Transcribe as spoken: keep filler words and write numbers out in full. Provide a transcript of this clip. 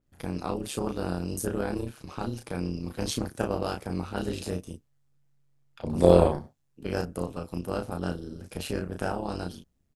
كان اول شغل انزله يعني في محل، كان ما كانش مكتبة بقى، كان محل جيلاتي. كنت واقف، الله. بجد والله كنت واقف على الكاشير بتاعه انا،